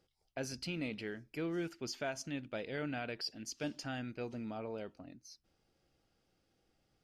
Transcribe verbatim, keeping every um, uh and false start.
As a teenager, Gilruth was fascinated by aeronautics and spent time building model airplanes.